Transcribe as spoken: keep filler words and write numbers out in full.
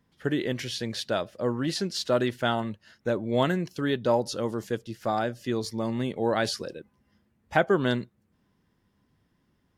Pretty interesting stuff. A recent study found that one in three adults over fifty-five feels lonely or isolated. Peppermint